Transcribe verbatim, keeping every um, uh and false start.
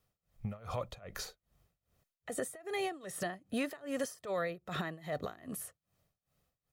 No hot takes. As a seven a m listener, you value the story behind the headlines.